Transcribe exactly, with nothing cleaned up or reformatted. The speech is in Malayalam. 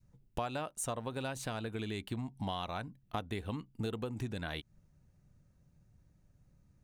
പല സർവകലാശാലകളിലേക്കും മാറാൻ അദ്ദേഹം നിർബന്ധിതനായി.